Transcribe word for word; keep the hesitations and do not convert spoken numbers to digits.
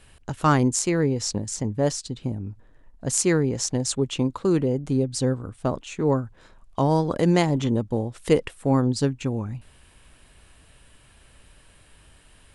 A fine seriousness invested him, a seriousness which included, the observer felt sure, all imaginable fit forms of joy.